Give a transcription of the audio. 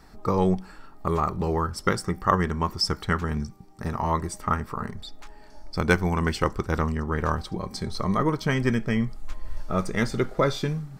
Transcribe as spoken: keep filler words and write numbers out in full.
go a lot lower, especially probably the month of September and, and August time frames. So I definitely want to make sure I put that on your radar as well too. So I'm not going to change anything. Uh, to answer the question,